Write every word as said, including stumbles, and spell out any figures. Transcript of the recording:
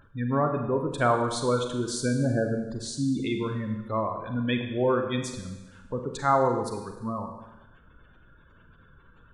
Nimrod had built a tower so as to ascend to heaven to see Abraham's God and to make war against him, but the tower was overthrown.